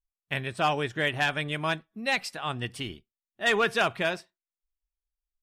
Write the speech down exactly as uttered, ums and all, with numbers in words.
And it's always great having him on Next on the Tee. Hey, what's up, cuz?